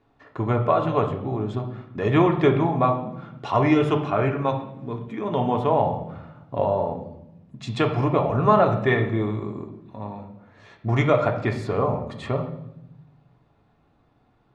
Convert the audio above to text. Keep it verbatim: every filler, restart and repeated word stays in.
그거에 빠져가지고 그래서 내려올 때도 막 바위에서 바위를 막, 막 뛰어넘어서 어 진짜 무릎에 얼마나 그때 그 어 무리가 갔겠어요, 그쵸?